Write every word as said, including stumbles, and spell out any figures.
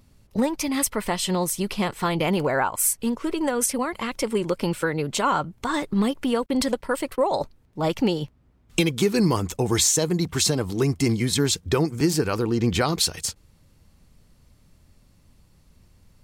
LinkedIn has professionals you can't find anywhere else, including those who aren't actively looking for a new job, but might be open to the perfect role, like me. In a given month, over seventy percent of LinkedIn users don't visit other leading job sites.